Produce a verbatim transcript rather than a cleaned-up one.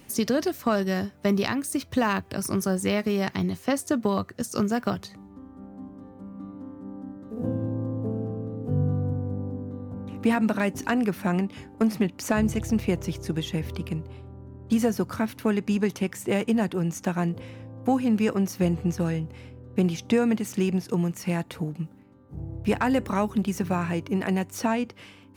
Die dritte Folge, wenn die Angst dich plagt, aus unserer Serie Eine feste Burg ist unser Gott. Wir haben bereits angefangen, uns mit Psalm sechsundvierzig zu beschäftigen. Dieser so kraftvolle Bibeltext erinnert uns daran, wohin wir uns wenden sollen, wenn die Stürme des Lebens um uns her toben. Wir alle brauchen diese Wahrheit in einer Zeit,